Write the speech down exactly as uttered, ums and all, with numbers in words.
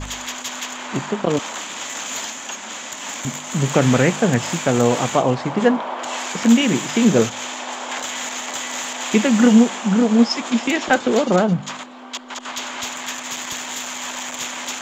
Itu kalau bukan mereka nggak sih? Kalau apa All City kan sendiri, single. Kita grup grup musik isinya satu orang.